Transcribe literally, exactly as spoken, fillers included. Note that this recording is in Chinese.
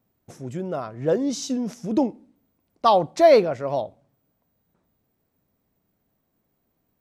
府军呢人心浮动，到这个时候，